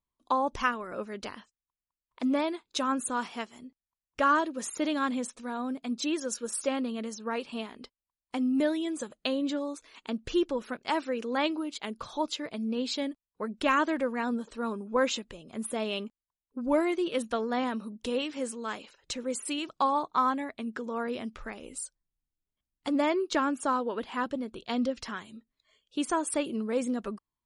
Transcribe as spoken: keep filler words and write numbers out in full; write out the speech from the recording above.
all power over death. And then John saw heaven. God was sitting on his throne, and Jesus was standing at his right hand. And millions of angels and people from every language and culture and nation were gathered around the throne worshiping and saying, "Worthy is the Lamb who gave his life to receive all honor and glory and praise." And then John saw what would happen at the end of time. He saw Satan raising up a